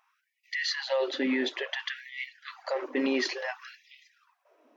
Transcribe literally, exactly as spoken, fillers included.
This is also used to determine a company's level of